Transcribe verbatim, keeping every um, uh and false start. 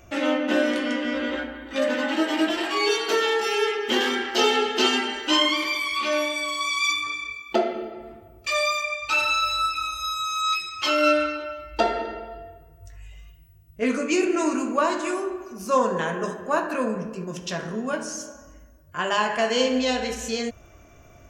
El gobierno uruguayo dona los cuatro últimos charrúas a la Academia de Ciencias